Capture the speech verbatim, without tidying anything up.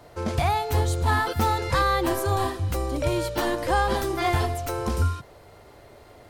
Englischsprach von Anne so, den ich bekommen werd.